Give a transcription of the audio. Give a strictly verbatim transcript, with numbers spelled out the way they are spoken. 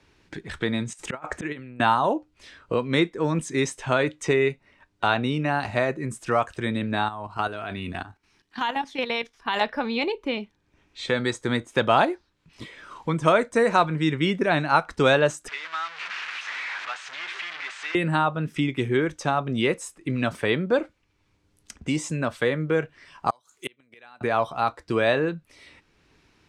Ich bin Instructor im Now und mit uns ist heute Anina, Head Instructorin im Now. Hallo Anina. Hallo Philipp, hallo Community. Schön bist du mit dabei. Und heute haben wir wieder ein aktuelles Thema, was wir viel gesehen haben, viel gehört haben, jetzt im November. Diesen November, auch eben gerade auch aktuell,